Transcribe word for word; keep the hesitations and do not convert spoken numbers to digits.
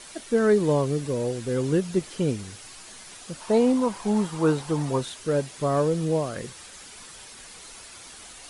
Not very long ago there lived a king, the fame of whose wisdom was spread far and wide.